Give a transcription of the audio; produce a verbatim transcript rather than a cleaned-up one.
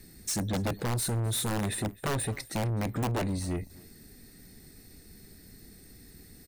Ces deux dépenses ne sont en effet pas affectées mais globalisées.